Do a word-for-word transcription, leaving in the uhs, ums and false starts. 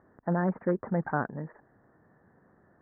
and I straight to my partners.